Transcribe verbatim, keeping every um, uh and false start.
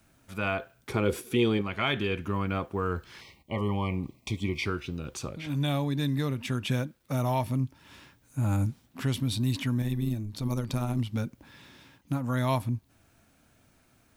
that kind of feeling like I did growing up where everyone took you to church and that such? No, we didn't go to church that, that often. Uh, Christmas and Easter maybe and some other times, but not very often.